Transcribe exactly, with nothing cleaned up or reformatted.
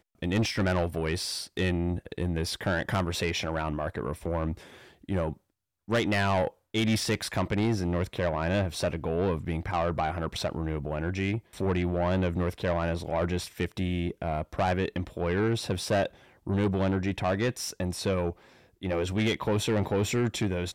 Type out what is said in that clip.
an instrumental voice in in this current conversation around market reform. You know, right now, eighty-six companies in North Carolina have set a goal of being powered by one hundred percent renewable energy. forty-one of North Carolina's largest fifty uh, private employers have set renewable energy targets. And so, you know, as we get closer and closer to those